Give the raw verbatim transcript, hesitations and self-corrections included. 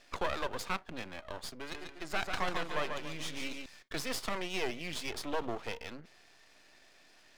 quite a lot was happening at Austin. Is, it, is that kind of like usually, because this time of year, usually it's Lommel hitting,